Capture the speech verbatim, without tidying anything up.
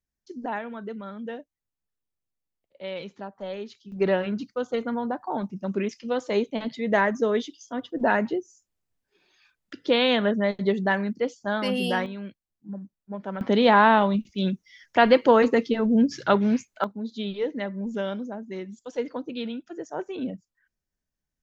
dar uma demanda é, estratégica e grande que vocês não vão dar conta. Então, por isso que vocês têm atividades hoje que são atividades pequenas, né? De ajudar em uma impressão, Sim. ajudar em um, montar material, enfim, para depois, daqui a alguns, alguns, alguns dias, né? Alguns anos, às vezes, vocês conseguirem fazer sozinhas.